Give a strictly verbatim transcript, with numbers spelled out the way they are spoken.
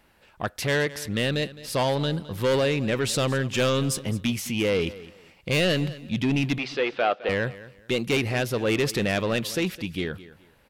Arc'teryx, Mamet, Solomon, Volley, Neversummer, Jones, and B C A. And you do need to be safe out there. Bentgate has the latest in avalanche safety gear.